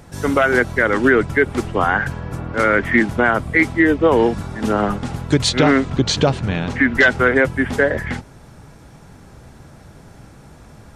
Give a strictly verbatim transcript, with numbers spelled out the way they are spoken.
somebody that's got a real good supply. Uh, she's about eight years old. And, uh, good stuff. Mm-hmm. Good stuff, man. She's got a hefty stash.